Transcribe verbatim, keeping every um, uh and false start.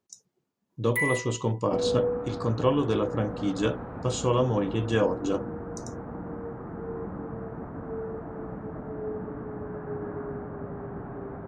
Dopo la sua scomparsa, il controllo della franchigia passò alla moglie Georgia.